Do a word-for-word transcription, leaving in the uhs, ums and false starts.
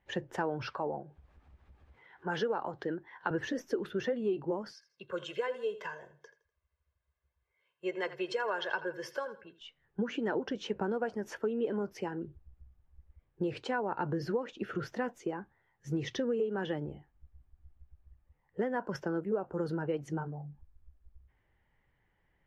przed całą szkołą. Marzyła o tym, aby wszyscy usłyszeli jej głos i podziwiali jej talent. Jednak wiedziała, że aby wystąpić, musi nauczyć się panować nad swoimi emocjami. Nie chciała, aby złość i frustracja zniszczyły jej marzenie. Lena postanowiła porozmawiać z mamą.